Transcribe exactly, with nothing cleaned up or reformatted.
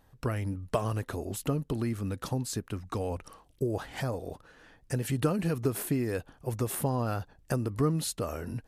brain barnacles don't believe in the concept of God or hell. And if you don't have the fear of the fire and the brimstone,